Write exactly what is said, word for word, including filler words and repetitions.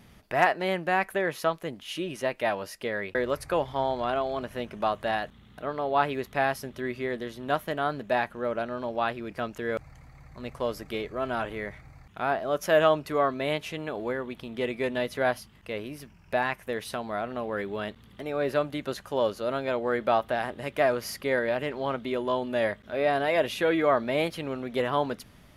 Batman back there or something? Jeez, that guy was scary. Alright, let's go home. I don't want to think about that. I don't know why he was passing through here. There's nothing on the back road. I don't know why he would come through. Let me close the gate. Run out of here. Alright, let's head home to our mansion where we can get a good night's rest. Okay, he's back there somewhere. I don't know where he went. Anyways, Home Depot's closed, so I don't gotta worry about that. That guy was scary. I didn't want to be alone there. Oh yeah, and I gotta show you our mansion when we get home. It's